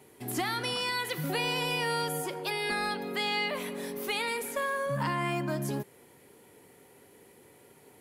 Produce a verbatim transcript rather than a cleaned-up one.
Tell me how's it feel sitting up there, feeling so high but too